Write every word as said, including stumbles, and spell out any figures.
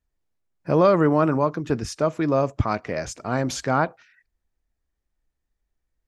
Hello, everyone, and welcome to the Stuff We Love podcast. I am Scott.